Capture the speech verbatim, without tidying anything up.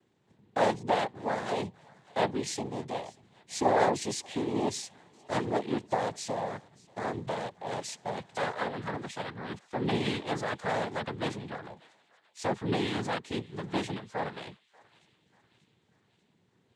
of that way every single day. So I was just curious on what your thoughts are on that aspect of having conversation. For me, is I call it like a vision journal. So for me, is I keep the vision in front of me.